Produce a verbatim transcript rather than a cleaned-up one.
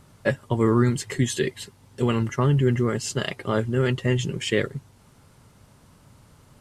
of a room's acoustics that when I'm trying to enjoy a snack I have no intention of sharing.